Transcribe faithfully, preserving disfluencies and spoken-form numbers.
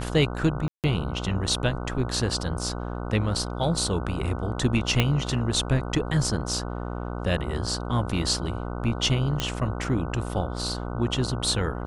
If they could be changed in respect to existence, they must also be able to be changed in respect to essence, that is, obviously, be changed from true to false, which is absurd.